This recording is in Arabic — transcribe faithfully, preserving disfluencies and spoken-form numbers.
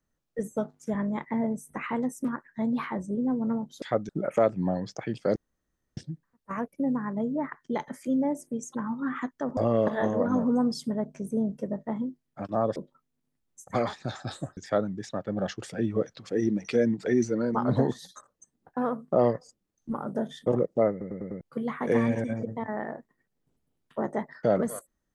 بالظبط، يعني أنا استحالة أسمع أغاني حزينة وأنا مبسوطة. حد لا فعلا، ما مستحيل فعلا. هتعكنن عليا. لا، في ناس بيسمعوها حتى وهم اه اه بيشغلوها انا وهم مش مركزين كده، فاهم؟ انا اعرف. آه، استحالة. فعلا بيسمع تامر عاشور في اي وقت وفي اي مكان وفي اي ما زمان هو. أقدرش. اه. اه ما أقدرش. لا لا فعلا. كل حاجة عندي آه كده وقتها. فعلا. بس